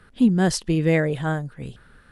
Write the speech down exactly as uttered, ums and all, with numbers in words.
He must be very hungry.